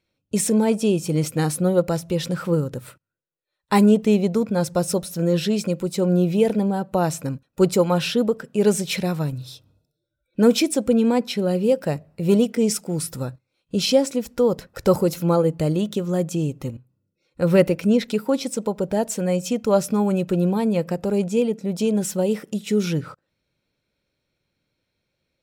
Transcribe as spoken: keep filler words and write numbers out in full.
и самодеятельность на основе поспешных выводов. Они-то и ведут нас по собственной жизни путем неверным и опасным, путем ошибок и разочарований. Научиться понимать человека – великое искусство, и счастлив тот, кто хоть в малой талике владеет им. В этой книжке хочется попытаться найти ту основу непонимания, которая делит людей на своих и чужих.